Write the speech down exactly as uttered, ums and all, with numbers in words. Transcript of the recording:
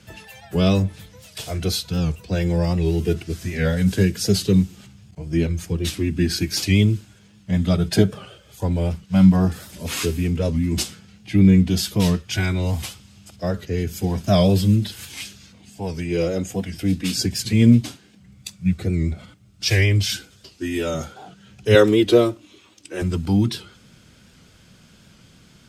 Well, I'm just uh, playing around a little bit with the air intake system of the M forty-three B sixteen and got a tip from a member of the B M W tuning Discord channel, R K four thousand, for the uh, M forty-three B sixteen. You can change the uh, air meter and the boot